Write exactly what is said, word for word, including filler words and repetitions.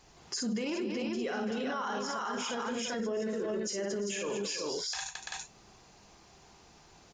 Zudem dient die Arena als Veranstaltungsgebäude für Konzerte und Shows.